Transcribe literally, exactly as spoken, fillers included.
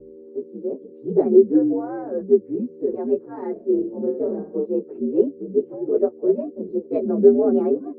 Ce sujet qui, dans les deux mois de plus, permettra à ces promoteurs d'un projet privé de défendre leur projet. J'espère que dans deux mois on y arrivera.